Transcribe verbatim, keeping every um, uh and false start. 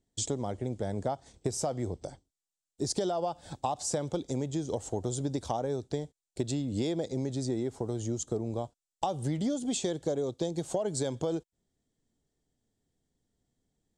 Digital marketing plan का हिस्सा भी होता है। इसके अलावा आप सैम्पल इमेजेस और फोटोज़ भी दिखा रहे होते हैं कि जी ये मैं इमेजेस या ये फ़ोटोज़ यूज़ करूँगा। आप वीडियोज़ भी शेयर कर रहे होते हैं कि फॉर एग्ज़ाम्पल